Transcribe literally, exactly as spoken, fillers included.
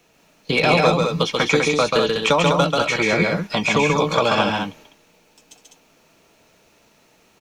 The album was produced by the John Butler Trio and Sean O'Callaghan.